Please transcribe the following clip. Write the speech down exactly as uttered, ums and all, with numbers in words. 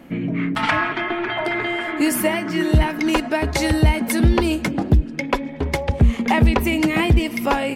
You said you loved me, but you lied to me. Everything I did for you,